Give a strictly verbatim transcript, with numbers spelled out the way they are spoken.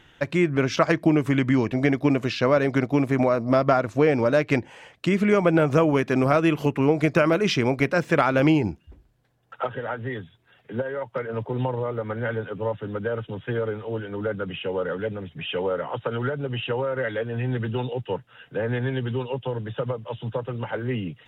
أكيد مش راح يكونوا في البيوت، يمكن يكونوا في الشوارع، يمكن يكونوا في ما بعرف وين، ولكن كيف اليوم بدنا نذوت إنه هذه الخطوة ممكن تعمل إشي، ممكن تأثر على مين؟ أخي العزيز، لا يعقل إنه كل مرة لما نعلن إضراب في المدارس نصير نقول إن أولادنا بالشوارع، أولادنا مش بالشوارع، أصلا أولادنا بالشوارع لأن هن بدون أطر، لأن هن بدون أطر بسبب السلطات المحلية.